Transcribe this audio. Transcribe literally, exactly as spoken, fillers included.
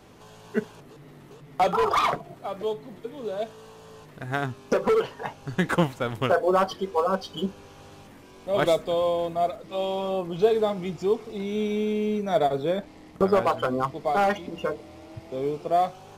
Albo, albo kup cebulę. Aha. Cebulę. Kup cebulę. Cebulaczki, polaczki. Dobra, Właśnie... to, na, to żegnam widzów i na razie. Do zobaczenia. Cześć, to jutra.